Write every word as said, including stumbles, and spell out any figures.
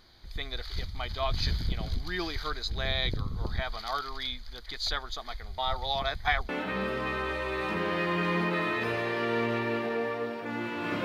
thing that if, if my dog should, you know, really hurt his leg or, or have an artery that gets severed, something I can roll out. I